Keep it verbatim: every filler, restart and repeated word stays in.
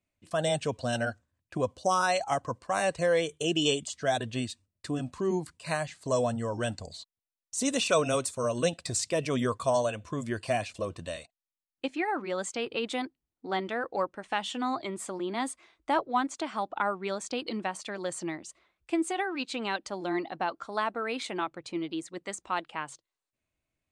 financial planner to apply our proprietary eighty-eight strategies to improve cash flow on your rentals. See the show notes for a link to schedule your call and improve your cash flow today. If you're a real estate agent, lender, or professional in Salinas that wants to help our real estate investor listeners, consider reaching out to learn about collaboration opportunities with this podcast.